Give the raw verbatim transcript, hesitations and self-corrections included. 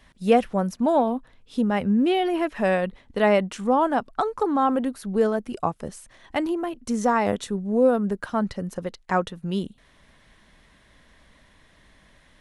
Yet once more he might merely have heard that I had drawn up Uncle Marmaduke's will at the office, and he might desire to worm the contents of it out of me.